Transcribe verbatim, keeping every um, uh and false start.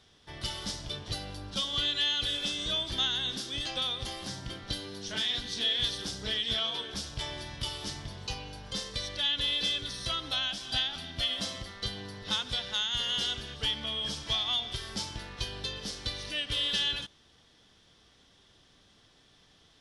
Going out in your mind with a transistor radio. Standing in the sunlight laughing, hide behind a remote wall. Slipping out of